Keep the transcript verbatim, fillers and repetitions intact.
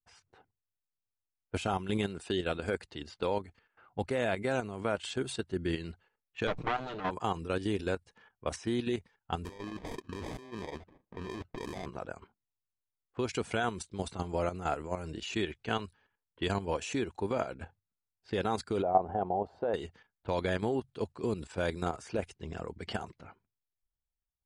Församlingen firade högtidsdag och ägaren av värdshuset i byn, köpmannen av andra gillet, Vasilij Androlonov, lämnade den. Först och främst måste han vara närvarande i kyrkan, ty han var kyrkovärd. Sedan skulle han hemma hos sig taga emot och undfägna släktingar och bekanta.